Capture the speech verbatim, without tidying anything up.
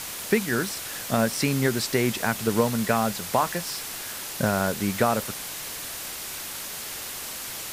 figures uh, seen near the stage after the Roman gods of Bacchus, uh, the god of